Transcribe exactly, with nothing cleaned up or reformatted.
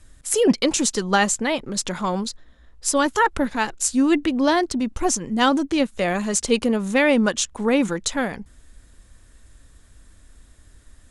Seemed interested last night, Mister Holmes, so I thought perhaps you would be glad to be present now that the affair has taken a very much graver turn.